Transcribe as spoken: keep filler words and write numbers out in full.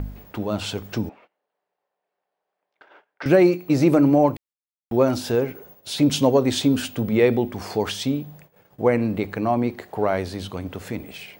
to answer to. Today is even more to answer, since nobody seems to be able to foresee when the economic crisis is going to finish.